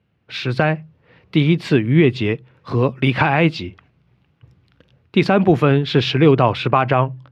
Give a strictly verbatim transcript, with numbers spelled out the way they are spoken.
十灾、第一次逾越节和离开埃及。第三部分是十六到十八章，